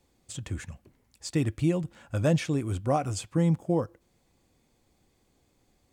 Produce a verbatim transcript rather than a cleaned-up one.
constitutional. State appealed. Eventually, it was brought to the Supreme Court.